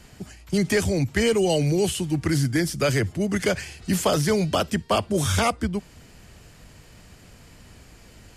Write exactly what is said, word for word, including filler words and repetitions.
interromper o almoço do presidente da República e fazer um bate-papo rápido